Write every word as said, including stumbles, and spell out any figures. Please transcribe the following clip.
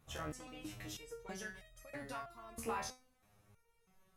on T V because she's a pleasure. Twitter dot com slash